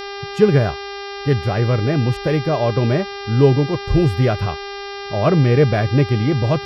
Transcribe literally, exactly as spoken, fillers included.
چڑ گیا کہ ڈرائیور نے مشترکہ آٹو میں لوگوں کو ٹھونس دیا تھا اور میرے بیٹھنے کے لیے بہت